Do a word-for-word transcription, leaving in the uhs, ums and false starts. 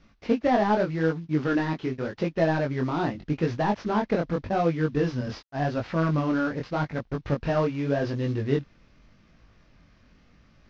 take that out of your, your vernacular, take that out of your mind, because that's not going to propel your business as a firm owner. It's not going to pr- propel you as an individual.